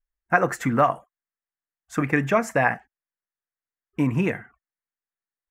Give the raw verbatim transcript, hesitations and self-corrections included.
That looks too low. So we could adjust that in here.